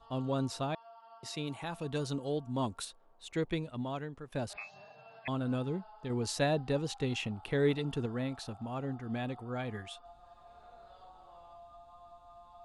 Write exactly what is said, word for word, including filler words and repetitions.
On one side, seen half a dozen old monks stripping a modern professor. On another, there was sad devastation carried into the ranks of modern dramatic writers.